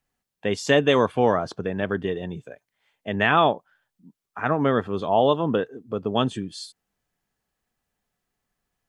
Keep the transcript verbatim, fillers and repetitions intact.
They said they were for us, but they never did anything. And now, I don't remember if it was all of them, but but the ones who